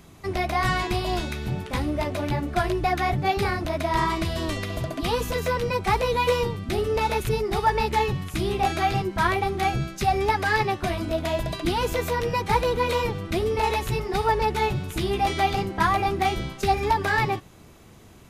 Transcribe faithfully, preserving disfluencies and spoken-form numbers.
நாங்கதானே தங்க குணம் கொண்டவர்கள் நாங்கதானே. இயேசு சொன்ன கதைகளில் விண்ணரசின் உவமைகள், சீடர்களின் பாடங்கள், செல்லமான குழந்தைகள். இயேசு சொன்ன கதைகளில் விண்ணரசின் உவமைகள், சீடர்களின் பாடங்கள், செல்லமான